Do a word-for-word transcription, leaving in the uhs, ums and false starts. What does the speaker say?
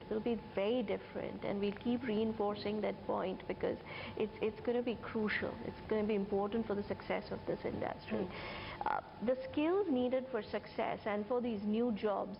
It will be very different, and we'll keep reinforcing that point because it's it's going to be crucial. It's going to be important for the success of this industry. Mm. Uh, the skills needed for success and for these new jobs